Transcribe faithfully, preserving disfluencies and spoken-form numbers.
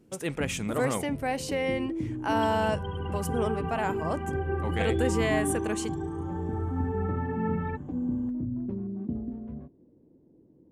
First impression, rovnou. First impression, uh, Post Malone vypadá hot, okay. Protože se trošičku